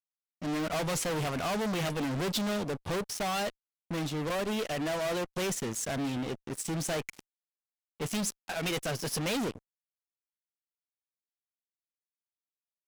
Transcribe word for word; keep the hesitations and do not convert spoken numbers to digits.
And then Alba said we have an album, we have an original, the Pope saw it, Mangiarodi, and no other places. I mean, it, it seems like, it seems, I mean, it's, it's amazing.